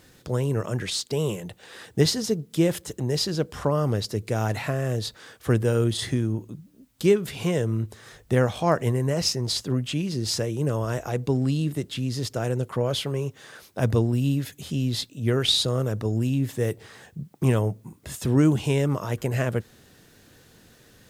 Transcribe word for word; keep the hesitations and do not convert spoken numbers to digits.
explain or understand. This is a gift and this is a promise that God has for those who give him their heart. And in essence, through Jesus, say, you know, I, I believe that Jesus died on the cross for me. I believe he's your son. I believe that, you know, through him, I can have a